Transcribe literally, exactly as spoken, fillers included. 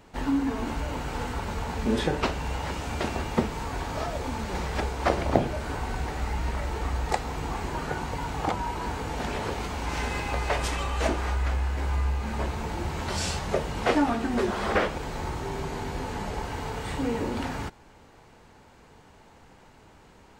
没事。干嘛这么冷？是有点。